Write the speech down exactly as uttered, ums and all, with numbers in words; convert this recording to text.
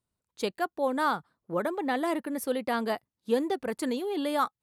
Checkup போனா உடம்பு நல்லா இருக்குன்னு சொல்லிட்டாங்க, எந்த பிரச்சனையும் இல்லையாம்.